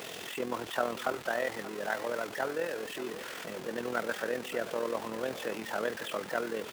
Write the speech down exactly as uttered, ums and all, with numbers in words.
si hemos echado en falta es el liderazgo del alcalde, es decir, eh, tener una referencia a todos los onubenses y saber que su alcalde